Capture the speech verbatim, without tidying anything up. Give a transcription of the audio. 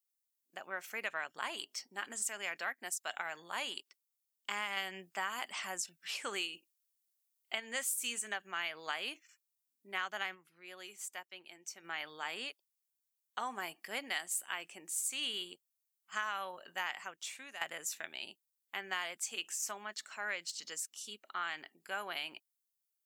that we're afraid of our light, not necessarily our darkness, but our light. And that has really, in this season of my life, now that I'm really stepping into my light, oh my goodness, I can see how that, how true that is for me. And that it takes so much courage to just keep on going.